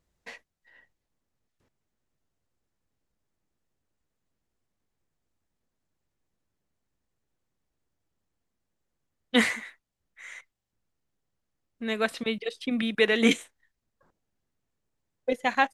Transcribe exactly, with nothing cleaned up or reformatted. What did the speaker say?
Um negócio meio Justin Bieber ali. Foi se arrastando.